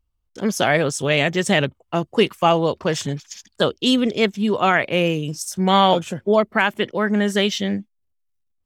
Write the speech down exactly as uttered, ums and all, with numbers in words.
I'm sorry, Josue. I just had a, a quick follow-up question. So even if you are a small oh, sure. for-profit organization,